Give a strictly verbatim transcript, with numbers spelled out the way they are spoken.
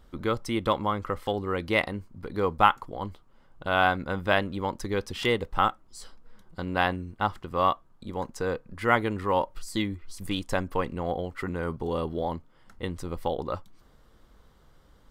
go to your .minecraft folder again, but go back one, um, and then you want to go to shader packs, and then after that you want to drag and drop SUSE v ten point zero Ultra No Blur one into the folder.